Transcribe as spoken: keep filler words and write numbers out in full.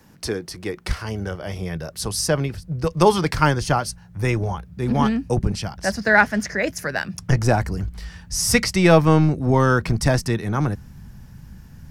to to get kind of a hand up. So seventy th- those are the kind of shots they want. They mm-hmm. want open shots. That's what their offense creates for them. Exactly. sixty of them were contested, and I'm going to